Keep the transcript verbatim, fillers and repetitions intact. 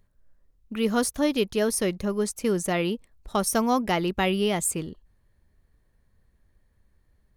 গৃহস্থই তেতিয়াও চৈধ্যগোষ্ঠী উজাৰি ফচঙক গালি পাৰিয়েই আছিল